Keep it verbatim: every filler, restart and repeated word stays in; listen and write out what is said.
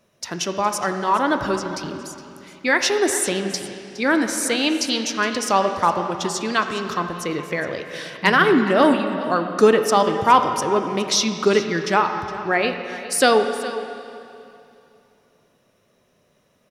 Potential boss are not on opposing teams. You're actually on the same team. You're on the same team trying to solve a problem, which is you not being compensated fairly. And I know you are good at solving problems and what makes you good at your job, right? So,